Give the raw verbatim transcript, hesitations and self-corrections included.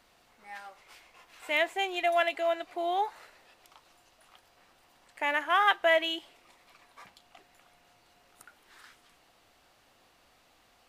Now, Samson, you don't want to go in the pool? It's kind of hot, buddy.